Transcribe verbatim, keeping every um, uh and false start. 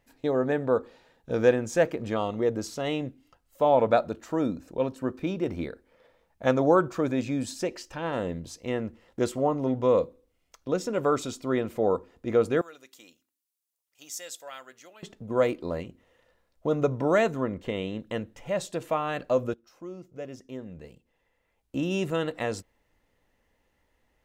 You'll remember that in Second John we had the same thought about the truth. Well, it's repeated here. And the word truth is used six times in this one little book. Listen to verses three and four because they're really the key. He says, "For I rejoiced greatly when the brethren came and testified of the truth that is in thee, even as